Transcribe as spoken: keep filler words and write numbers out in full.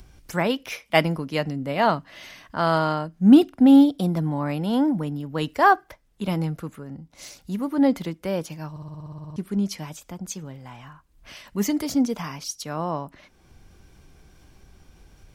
Break라는 곡이었는데요. 어, Meet me in the morning when you wake up 이라는 부분. 이 부분을 들을 때 제가 어, 기분이 좋아지던지 몰라요. 무슨 뜻인지 다 아시죠?